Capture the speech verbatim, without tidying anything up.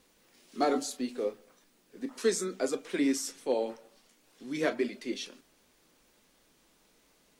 Madam Speaker, the prison as a place for rehabilitation.